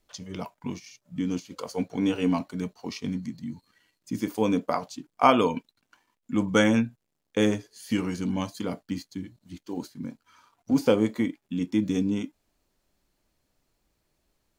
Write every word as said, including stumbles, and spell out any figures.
activer la cloche de notification pour ne rien manquer des prochaines vidéos. Si c'est fait, on est parti. Alors, le Bayern est sérieusement sur la piste Victor Osimhen. Vous savez que l'été dernier,